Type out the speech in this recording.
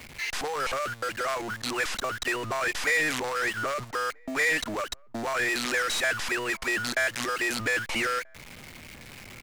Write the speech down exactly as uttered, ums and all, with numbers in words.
four hundred rounds left until my favorite number. Wait, what? Why is there sad Philippines advertisement here?